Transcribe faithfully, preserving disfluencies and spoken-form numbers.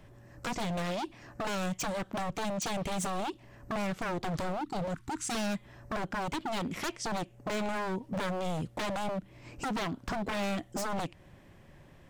Có thể nói là trường hợp đầu tiên trên thế giới mà phủ tổng thống của một quốc gia mở cửa tiếp nhận khách du lịch Banu vào nghỉ qua đêm, hy vọng thông qua du lịch.